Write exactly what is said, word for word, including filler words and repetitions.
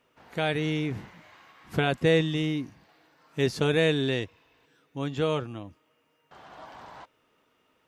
Cari fratelli e sorelle, buongiorno.